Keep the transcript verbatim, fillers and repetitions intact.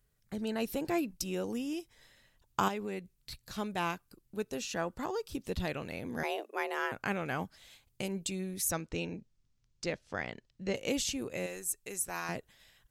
I mean, I think ideally I would come back with the show, probably keep the title name, right? Why not? I don't know. And do something different. The issue is, is that